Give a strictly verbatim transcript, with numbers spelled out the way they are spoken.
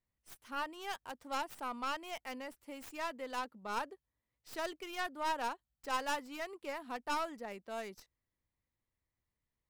स्थानीय अथवा सामान्य एनेस्थीसिया देलाक बाद शल्यक्रिया द्वारा चालाजियनकेँ हटाओल जाइत अछि।